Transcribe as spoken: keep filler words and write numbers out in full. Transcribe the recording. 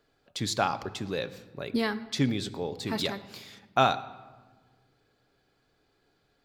to stop or to live, like yeah. too musical, too, Hashtag. yeah. Uh,